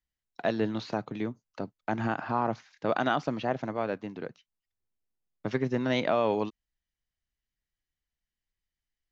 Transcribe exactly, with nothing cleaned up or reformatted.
اقلل نص ساعه كل يوم. طب انا ه- هعرف؟ طب انا اصلا مش عارف انا بقعد قد ايه دلوقتي. ففكره ان انا ايه اه والله.